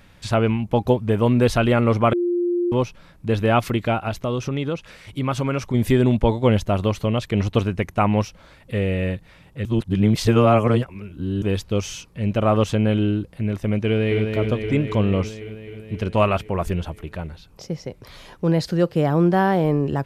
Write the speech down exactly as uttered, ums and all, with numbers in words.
Se sabe un poco de dónde salían los barcos desde África a Estados Unidos y más o menos coinciden un poco con estas dos zonas que nosotros detectamos eh, de estos enterrados en el, en el cementerio de Catoctin con los entre todas las poblaciones africanas. Sí, sí. Un estudio que ahonda en la